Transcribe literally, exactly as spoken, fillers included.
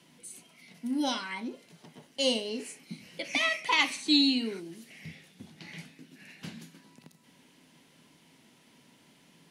One is the backpack seal.